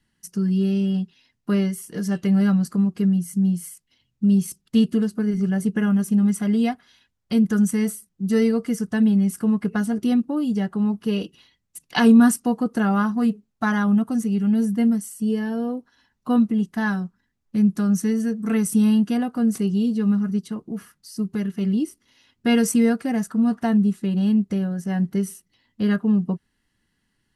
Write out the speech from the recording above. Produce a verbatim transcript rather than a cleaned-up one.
estudié, pues, o sea, tengo, digamos, como que mis, mis, mis títulos, por decirlo así, pero aún así no me salía. Entonces, yo digo que eso también es como que pasa el tiempo y ya como que hay más poco trabajo y para uno conseguir uno es demasiado complicado. Entonces, recién que lo conseguí, yo mejor dicho, uff, súper feliz, pero sí veo que ahora es como tan diferente, o sea, antes era como un poco